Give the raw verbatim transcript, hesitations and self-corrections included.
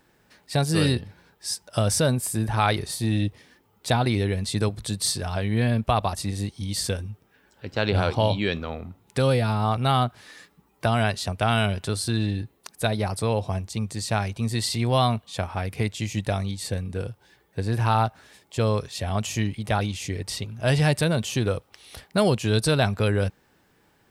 像是呃瑟恩斯他也是家里的人其实都不支持啊，因为爸爸其实是医生，家里还有医院哦。对啊，那当然想当然就是在亚洲的环境之下，一定是希望小孩可以继续当医生的。可是他就想要去意大利学琴，而且还真的去了。那我觉得这两个人